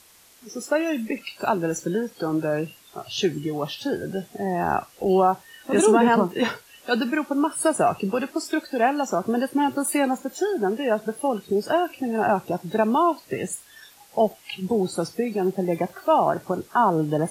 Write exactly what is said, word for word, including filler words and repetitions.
Så Sverige har ju byggt alldeles för lite under ja, tjugo års tid. Eh, och det som har hänt, ja, det beror på en massa saker, både på strukturella saker, men det som har hänt den senaste tiden, det är att befolkningsökningen har ökat dramatiskt och bostadsbyggandet har legat kvar på en alldeles,